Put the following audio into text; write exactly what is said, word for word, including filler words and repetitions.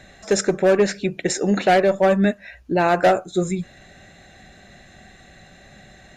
des Gebäudes gibt es Umkleideräume, Lager sowie